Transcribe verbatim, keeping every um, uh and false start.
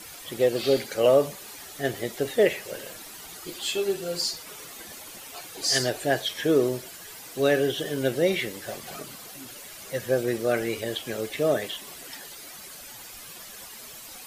to get a good club and hit the fish with it. It surely does. And if that's true, where does innovation come from? If everybody has no choice.